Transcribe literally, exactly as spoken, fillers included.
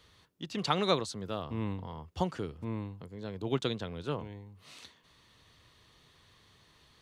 이 팀 장르가 그렇습니다. 음. 어, 펑크 음. 굉장히 노골적인 장르죠. 음.